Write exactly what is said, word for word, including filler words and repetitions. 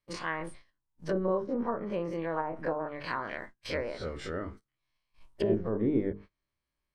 time, the most important things in your life go on your calendar, period. So true. And for me,